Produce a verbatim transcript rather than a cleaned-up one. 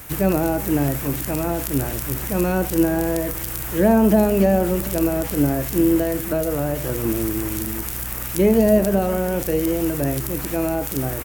come out tonight, won't you come out tonight, won't you come out tonight? Round town gals, won't you come out tonight and dance by the light of the moon? Give you half a dollar, I'll pay you in the bank, won't you come out tonight?